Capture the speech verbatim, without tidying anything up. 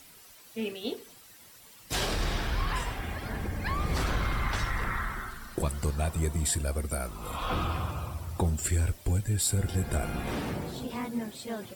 Amy. Cuando nadie dice la verdad, confiar puede ser letal. She had no children.